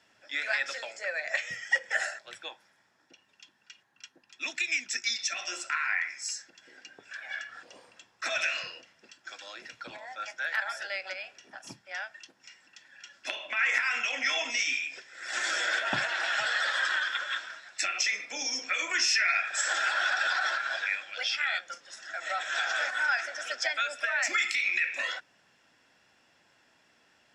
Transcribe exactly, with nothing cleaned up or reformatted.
You, you actually do it. Let's go. Looking into each other's eyes. Cuddle. Cuddle, you can cuddle yeah, on first day. Absolutely. Right? That's, yeah. Put my hand on your knee. Touching boob over shirt. With hand or just a rough hand? No, it's just a gentle grab. Tweaking nipple.